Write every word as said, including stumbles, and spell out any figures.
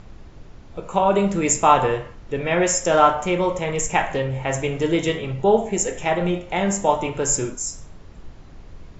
According to his father, the Maris Stella table tennis captain has been diligent in both his academic and sporting pursuits.